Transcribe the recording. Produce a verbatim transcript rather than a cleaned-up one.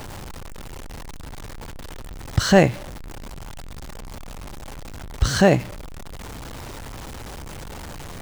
prêt, prêt,